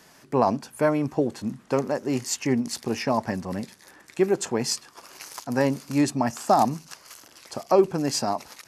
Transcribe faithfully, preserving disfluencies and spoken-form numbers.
Blunt, very important. Don't let the students put a sharp end on it. Give it a twist and then use my thumb to open this up